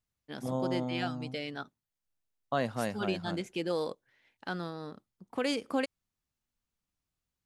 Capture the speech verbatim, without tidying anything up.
なあそこで出会うみたいなあ、はいはスいトーリーなんではいはい。すけど、あの、これ、これ